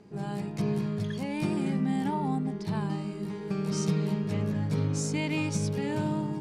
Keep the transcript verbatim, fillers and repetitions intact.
Like pavement on the tires in the city spill.